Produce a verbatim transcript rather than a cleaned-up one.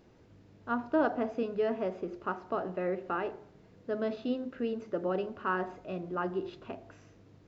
after a passenger has his passport verified the machine prints the boarding pass and luggage tags